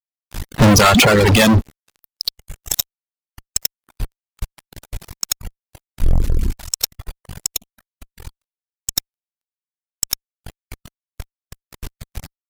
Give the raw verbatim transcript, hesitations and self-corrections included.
And uh, try that again.